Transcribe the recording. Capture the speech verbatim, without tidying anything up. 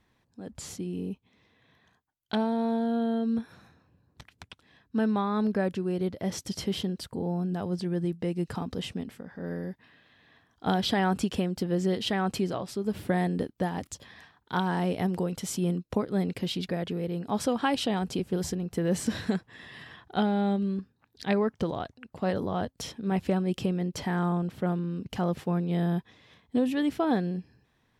let's see. Um, my mom graduated esthetician school, and that was a really big accomplishment for her. Uh, Shayanti came to visit. Shayanti is also the friend that I am going to see in Portland because she's graduating. Also, hi Shayanti, if you're listening to this. um, I worked a lot, quite a lot. My family came in town from California, and it was really fun.